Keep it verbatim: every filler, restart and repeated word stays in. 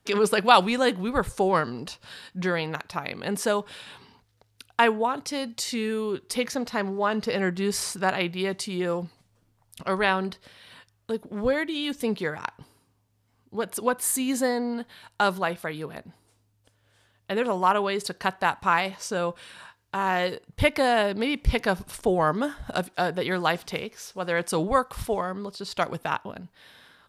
it was like, wow, we like, we were formed during that time. And so I wanted to take some time, one, to introduce that idea to you around like, where do you think you're at? What's, what season of life are you in? And there's a lot of ways to cut that pie. So uh, pick a, maybe pick a form of uh, that your life takes, whether it's a work form. Let's just start with that one.